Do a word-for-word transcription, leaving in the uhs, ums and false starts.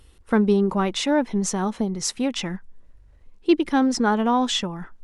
From being quite sure of himself and his future, he becomes not at all sure